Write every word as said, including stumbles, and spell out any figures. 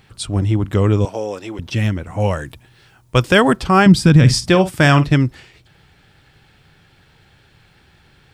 So when he would go to the hole and he would jam it hard. But there were times that I still found him